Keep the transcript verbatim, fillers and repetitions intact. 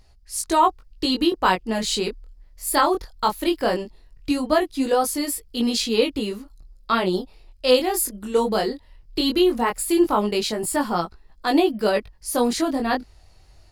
stop TB partnership, south African tuberculosis initiative आणि Eris global TB vaccine फाउंडेशनसह अनेक गट संशोधनात